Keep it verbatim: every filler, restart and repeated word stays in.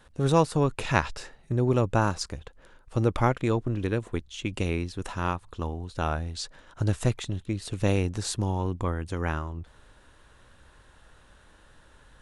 There was also a cat in a willow basket, from the partly opened lid of which she gazed with half-closed eyes, and affectionately surveyed the small birds around.